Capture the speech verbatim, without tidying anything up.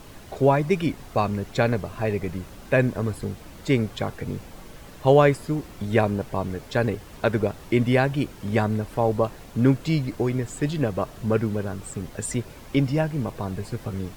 ꯈ꯭ꯋꯥꯏꯗꯒꯤ ꯄꯥꯝꯅ ꯆꯥꯅꯕ ꯍꯥꯏꯔꯒꯗꯤ ꯇꯟ ꯑꯃꯁꯨꯡ ꯆꯦꯡ ꯆꯥꯛꯀꯅꯤ꯫ ꯍꯋꯥꯏꯁꯨ ꯌꯥꯝꯅ ꯄꯥꯝꯅ ꯆꯥꯅꯩ ꯑꯗꯨꯒ ꯏꯟꯗꯤꯌꯥꯒꯤ ꯌꯥꯝꯅ ꯐꯥꯎꯕ ꯅꯨꯡꯇꯤꯒꯤ ꯑꯣꯏꯅ ꯁꯤꯖꯤꯟꯅꯕ ꯃꯔꯨ ꯃꯔꯥꯡꯁꯤꯡ ꯑꯁꯤ ꯏꯟꯗꯤꯌꯥꯒꯤ ꯃꯄꯥꯟꯗꯁꯨ ꯐꯪꯏ꯫